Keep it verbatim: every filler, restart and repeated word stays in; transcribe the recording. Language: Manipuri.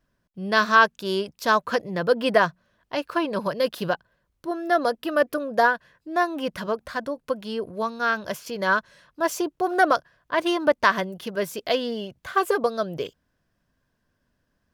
ꯅꯍꯥꯛꯀꯤ ꯆꯥꯎꯈꯠꯅꯕꯒꯤꯗ ꯑꯩꯈꯣꯏꯅ ꯍꯣꯠꯅꯈꯤꯕ ꯄꯨꯝꯅꯃꯛꯀꯤ ꯃꯇꯨꯡꯗ ꯅꯪꯒꯤ ꯊꯕꯛ ꯊꯥꯗꯣꯛꯄꯒꯤ ꯋꯥꯉꯥꯡ ꯑꯁꯤꯅ ꯃꯁꯤ ꯄꯨꯝꯅꯃꯛ ꯑꯔꯦꯝꯕ ꯇꯥꯍꯟꯈꯤꯕꯁꯤ ꯑꯩ ꯊꯥꯖꯕ ꯉꯝꯗꯦ ꯫